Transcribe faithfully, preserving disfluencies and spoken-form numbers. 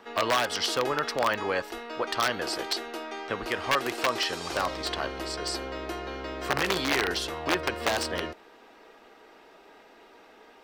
Our lives are so intertwined with, what time is it, that we could hardly function without these timepieces. For many years, we have been fascinated